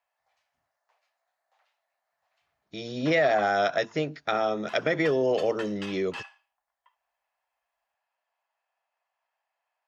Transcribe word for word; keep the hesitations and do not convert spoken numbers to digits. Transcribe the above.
Yeah, I think um, I might be a little older than you.